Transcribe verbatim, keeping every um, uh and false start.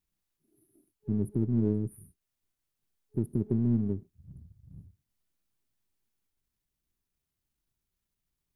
en estos días se está tomando